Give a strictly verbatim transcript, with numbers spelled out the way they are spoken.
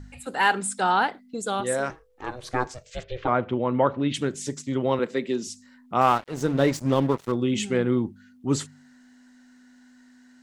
It's with Adam Scott, who's awesome. Yeah, Adam Scott's at fifty-five to one. Mark Leishman at sixty to one, I think is uh, is a nice number for Leishman, mm-hmm. who was